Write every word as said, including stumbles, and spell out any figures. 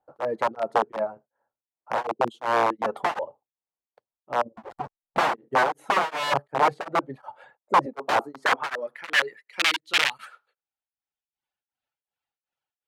在加拿大这边，还有就是野兔，嗯，对，有一次呢，可能相对比较自己都把自己吓怕了，我看了看了一只狼。